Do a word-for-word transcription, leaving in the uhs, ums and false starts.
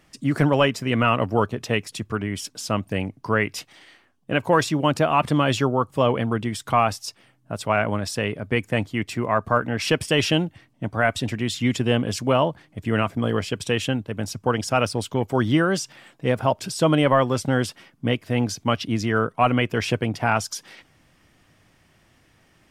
you can relate to the amount of work it takes to produce something great. And of course, you want to optimize your workflow and reduce costs. That's why I want to say a big thank you to our partner, ShipStation, and perhaps introduce you to them as well. If you are not familiar with ShipStation, they've been supporting Side Hustle School for years. They have helped so many of our listeners make things much easier, automate their shipping tasks.